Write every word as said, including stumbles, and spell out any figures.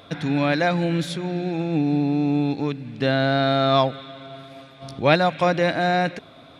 ولهم سوء الدار ولقد آتَيْنَا